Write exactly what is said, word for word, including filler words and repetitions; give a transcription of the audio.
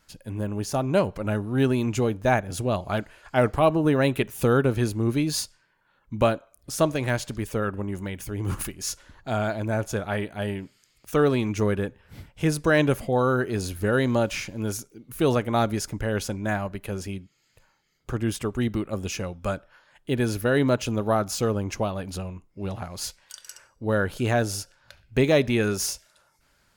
And then we saw Nope, and I really enjoyed that as well. I I would probably rank it third of his movies, but something has to be third when you've made three movies. Uh, and that's it. I, I thoroughly enjoyed it. His brand of horror is very much, and this feels like an obvious comparison now because he produced a reboot of the show, but it is very much in the Rod Serling Twilight Zone wheelhouse, where he has big ideas,